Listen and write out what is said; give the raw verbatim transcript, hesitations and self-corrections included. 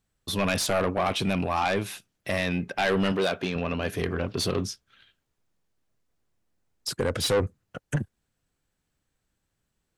was when I started watching them live, and I remember that being one of my favorite episodes. It's a good episode.